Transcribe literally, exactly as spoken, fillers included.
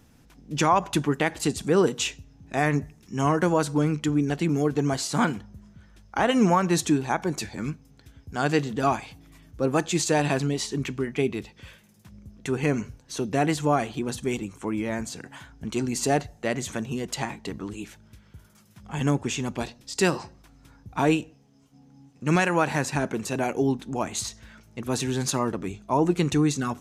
job to protect its village, and Naruto was going to be nothing more than my son. I didn't want this to happen to him, neither did I, but what you said has misinterpreted to him, so that is why he was waiting for your answer, until he said that is when he attacked, I believe. I know, Kushina, but still, I, no matter what has happened, said our old voice, it was Risen Sarutobi. All we can do is now